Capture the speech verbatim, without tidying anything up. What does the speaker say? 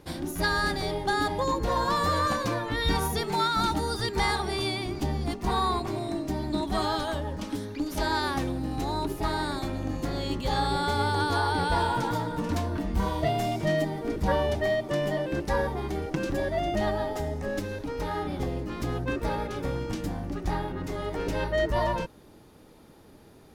Ça n'est pas pour moi, laissez-moi vous émerveiller et prendre mon envol. Nous allons enfin nous régaler.